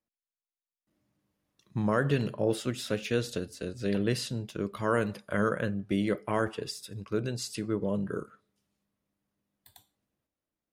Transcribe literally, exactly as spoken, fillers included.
Martin also suggested that they listen to current R and B artists, including Stevie Wonder.